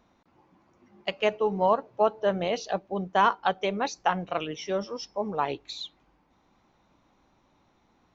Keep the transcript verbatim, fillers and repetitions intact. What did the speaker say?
Aquest humor pot a més apuntar a temes tant religiosos com laics.